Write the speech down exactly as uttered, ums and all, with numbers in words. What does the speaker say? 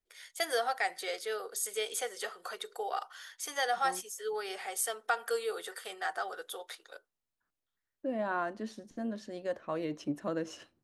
这样子的话，感觉就时间一下子就很快就过了。现在的话，其实我也还剩半个月，我就可以拿到我的作品了。对啊，就是真的是一个陶冶情操的心。